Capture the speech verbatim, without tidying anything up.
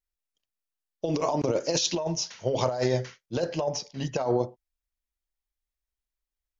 Onder andere Estland, Hongarije, Letland, Litouwen.